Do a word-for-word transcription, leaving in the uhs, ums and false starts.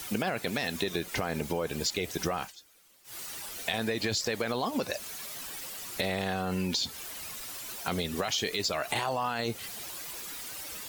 The American men did try and avoid and escape the draft. And they just, they went along with it. And, I mean, Russia is our ally.